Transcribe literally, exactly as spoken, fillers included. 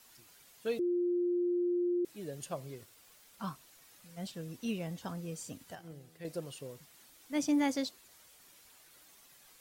所以一人创业哦，你们属于一人创业型的，嗯，可以这么说。那现在是